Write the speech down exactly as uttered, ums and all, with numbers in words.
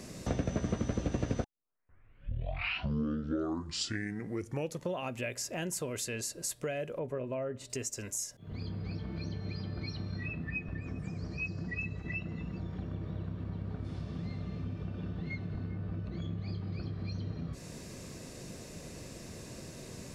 Large scene with multiple objects and sources spread over a large distance.